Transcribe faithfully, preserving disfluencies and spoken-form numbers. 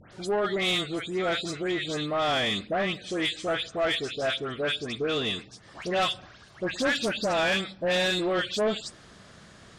War games with the U S invasion in mind. Banks face fresh crisis after investing billions. You know, it's Christmas time, and we're supposed